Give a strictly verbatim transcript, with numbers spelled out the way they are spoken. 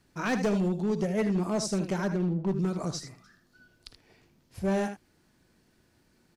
عدم وجود علم أصلا كعدم وجود نار أصلا. ف